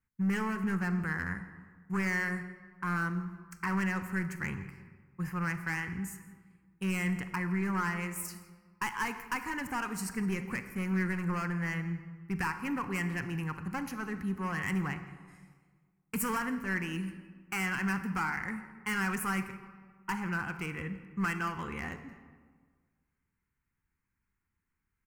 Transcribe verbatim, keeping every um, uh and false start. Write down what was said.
middle of November where um, I went out for a drink with one of my friends, and I realized, I, I, I kind of thought it was just going to be a quick thing. We were going to go out and then be back in, but we ended up meeting up with a bunch of other people, and anyway, it's eleven thirty, and I'm at the bar, and I was like, I have not updated my novel yet.